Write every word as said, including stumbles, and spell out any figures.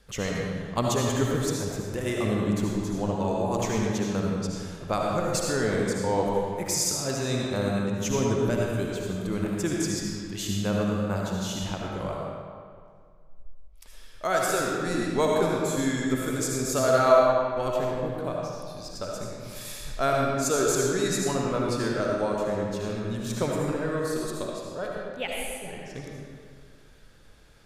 Training. I'm James Griffiths, and today I'm going to be talking to one of our Wild Training gym members about her experience of exercising and enjoying the benefits from doing activities that she never imagined she'd have a go at. Alright, so Ree, welcome to the Fitness Inside Out Wild Training podcast, which is exciting. Um, so, so Ree is one of the members here at the Wild Training gym. You've just come from an aerial skills class, right? Yes. Amazing.